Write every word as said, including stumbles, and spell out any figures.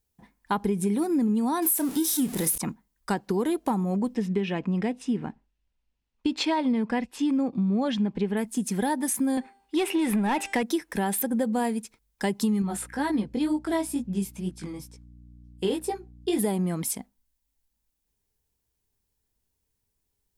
определенным нюансам и хитростям, которые помогут избежать негатива. Печальную картину можно превратить в радостную, если знать, каких красок добавить, какими мазками приукрасить действительность. Этим и займемся.